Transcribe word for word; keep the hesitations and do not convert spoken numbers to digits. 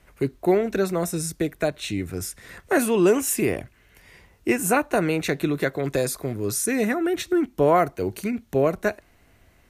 Foi contra as nossas expectativas. Mas o lance é, exatamente aquilo que acontece com você realmente não importa. O que importa